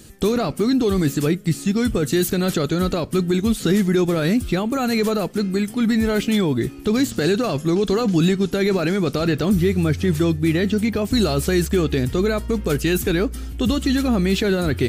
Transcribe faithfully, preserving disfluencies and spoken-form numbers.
तो अगर आप लोग इन दोनों में से भाई किसी को भी परचेज करना चाहते हो ना, तो आप लोग बिल्कुल सही वीडियो पर आए। यहाँ पर आने के बाद आप लोग बिल्कुल भी निराश नहीं होगे। तो गाइस पहले तो आप लोगों को थोड़ा बुल्ली कुत्ता के बारे में बता देता हूँ। ये एक मस्टिफ डॉग ब्रीड है जो कि काफी लार्ज साइज के होते हैं। तो अगर आप लोग परचेज कर रहे हो तो दो चीजों का हमेशा ध्यान रखें।